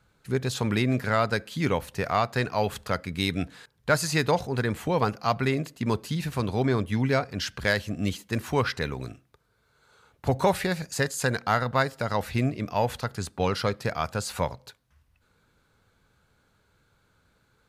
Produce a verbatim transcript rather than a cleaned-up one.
wird es vom Leningrader Kirov-Theater in Auftrag gegeben, das es jedoch unter dem Vorwand ablehnt, die Motive von Romeo und Julia entsprechen nicht den Vorstellungen. Prokofjew setzt seine Arbeit daraufhin im Auftrag des Bolschoi-Theaters fort.